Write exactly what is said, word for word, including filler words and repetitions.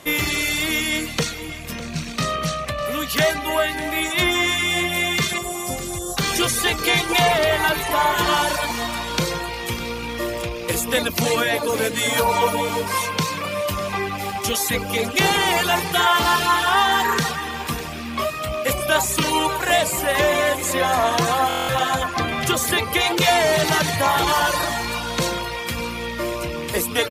fluyendo en mí. Yo sé que en el altar está el fuego de Dios. Yo sé que en el altar está su presencia. Yo sé que en el altar está el